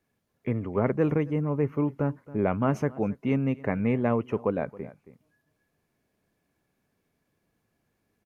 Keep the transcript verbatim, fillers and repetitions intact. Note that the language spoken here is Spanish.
En lugar del relleno de fruta, la masa contiene canela o chocolate.